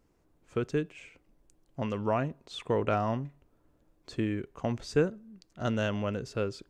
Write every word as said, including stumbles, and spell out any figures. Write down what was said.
footage. On the right, scroll down to composite, and then when it says